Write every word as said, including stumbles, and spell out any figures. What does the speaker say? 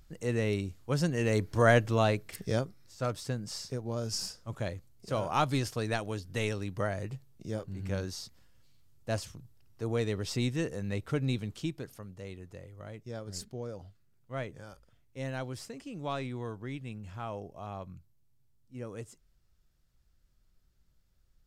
it a wasn't it a bread-like yep. substance? It was. Okay. So yeah. obviously that was daily bread. Yep. Because mm-hmm. that's the way they received it, and they couldn't even keep it from day to day, right? Yeah, it would right. spoil. Right. Yeah. And I was thinking while you were reading how, um, you know, it's